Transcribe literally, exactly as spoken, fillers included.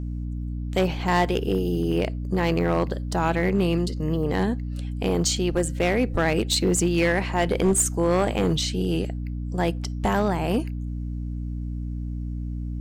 They had a nine-year-old daughter named Nina, and she was very bright. She was a year ahead in school, and she liked ballet.